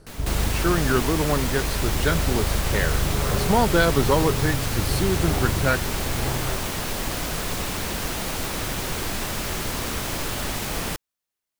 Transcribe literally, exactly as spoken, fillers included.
Ensuring your little one gets the gentlest care. A small dab is all it takes to soothe and protect.